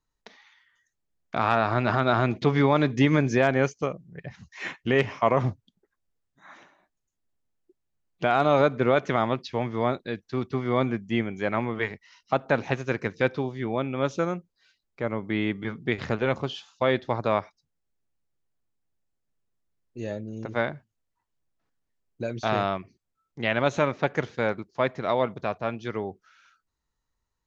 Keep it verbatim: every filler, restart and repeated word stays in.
هن هن هن تو بي وان الديمونز يعني يا اسطى. ليه حرام. لا انا لغايه دلوقتي ما عملتش واحد في واحد اتنين اتنين في واحد للديمونز يعني هم بي... حتى الحتت اللي كانت فيها اتنين في واحد مثلا كانوا بي... بي... بيخلينا نخش في فايت واحده واحده. انت يعني فاهم. لا مش فاهم. آم... يعني مثلا فاكر في الفايت الاول بتاع تانجيرو